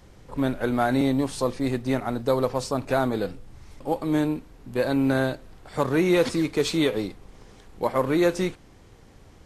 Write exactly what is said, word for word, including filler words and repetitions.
من علمانيين يفصل فيه الدين عن الدولة فصلا كاملا. أؤمن بأن حريتي كشيعي وحريتي